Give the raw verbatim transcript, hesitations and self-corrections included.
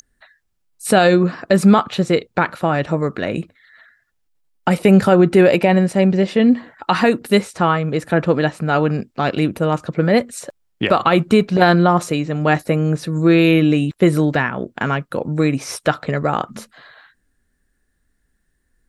So as much as it backfired horribly, I think I would do it again in the same position. I hope this time it's kind of taught me a lesson that I wouldn't like leave it to the last couple of minutes. Yeah. But I did learn last season where things really fizzled out and I got really stuck in a rut.